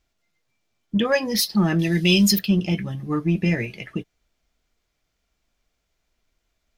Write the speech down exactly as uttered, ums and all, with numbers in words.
During this time the remains of King Edwin were reburied at Whitby.